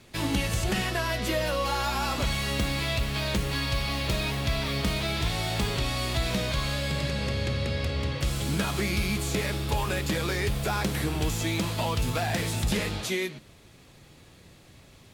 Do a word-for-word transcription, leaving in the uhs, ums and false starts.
Nic nenadělám. Navíc je po neděli, tak musím odvést děti